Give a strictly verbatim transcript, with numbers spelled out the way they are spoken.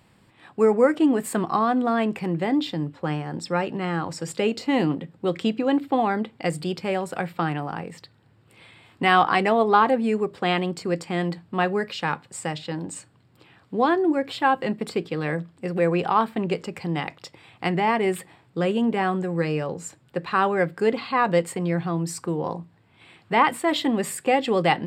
We're working with some online convention plans right now, so stay tuned. We'll keep you informed as details are finalized. Now, I know a lot of you were planning to attend my workshop sessions. One workshop in particular is where we often get to connect, and that is laying down the rails, the power of good habits in your home school. That session was scheduled at